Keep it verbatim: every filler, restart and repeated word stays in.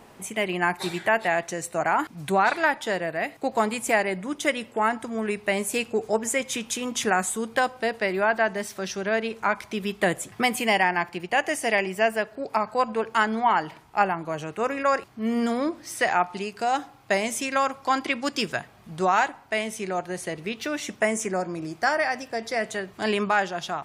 țineri în activitatea acestora, doar la cerere, cu condiția reducerii cuantumului pensiei cu optzeci și cinci la sută pe perioada desfășurării activității. Menținerea în activitate se realizează cu acordul anual al angajatorilor, nu se aplică pensiilor contributive, doar pensiilor de serviciu și pensiilor militare, adică ceea ce în limbaj așa